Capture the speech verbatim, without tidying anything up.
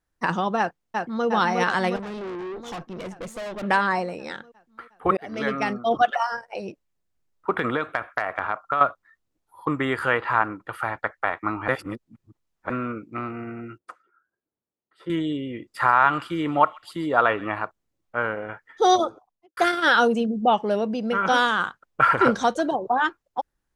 ค่ะเขาแบบแบบไม่ไหวอะอะไรก็ไม่รู้ขอกินเอสเปรสโซ่ก็ได้อะไรเงี้ยพูหรืออเมดถึงเรื่องริกาโน่ก็ได้พูดถึงเรื่องแปลกๆอะครับก็คุณบีเคยทานกาแฟแปลกๆมั้งไหมนิดมันอืมขี้ช้างขี้มดขี้อะไรอย่างเงี้ยครับเออ คือไม่กล้าเอาจริงๆบิ๊กบอกเลยว่าบิ๊กไม่กล้าถึงเขาจะบอกว่า